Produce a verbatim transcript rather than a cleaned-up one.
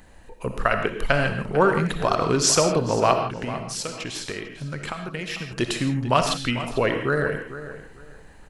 A private pen or ink bottle is seldom allowed to be in such a state, and the combination of the two must be quite rare.